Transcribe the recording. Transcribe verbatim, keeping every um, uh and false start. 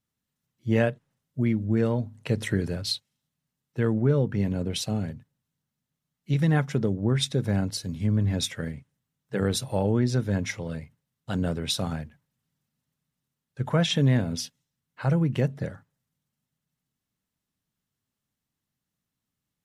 Yet, we will get through this. There will be another side. Even after the worst events in human history, there is always eventually another side. The question is, how do we get there?